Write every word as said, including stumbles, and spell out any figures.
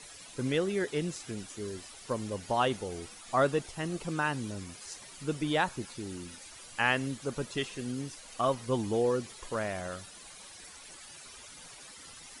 Familiar instances from the Bible are the Ten Commandments, the Beatitudes, and the petitions of the Lord's Prayer.